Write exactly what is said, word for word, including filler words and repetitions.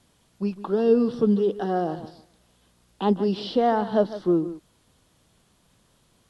We grow from the earth, and we share her fruit.